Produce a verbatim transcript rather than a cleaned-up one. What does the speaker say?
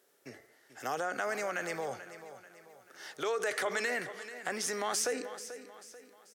And I don't know anyone anymore. Lord, they're coming in, and he's in my seat.